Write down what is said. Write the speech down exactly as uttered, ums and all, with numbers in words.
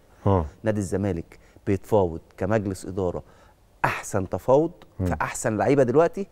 اه نادي الزمالك بيتفاوض كمجلس اداره احسن تفاوض في احسن لعيبه دلوقتي